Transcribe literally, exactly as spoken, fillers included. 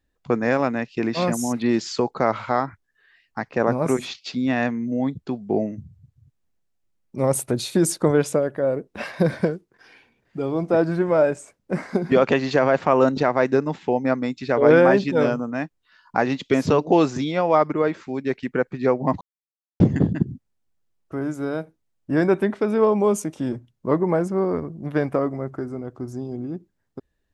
panela, né, que eles chamam Nossa, de socarrá, aquela nossa, crostinha é muito bom. nossa, tá difícil conversar, cara. Dá vontade demais. Pior que a gente já vai falando, já vai dando fome, a mente já vai É, então. imaginando, né? A gente pensou Sim, cozinha ou abre o iFood aqui para pedir alguma coisa. pois é. E eu ainda tenho que fazer o almoço aqui. Logo mais vou inventar alguma coisa na cozinha ali.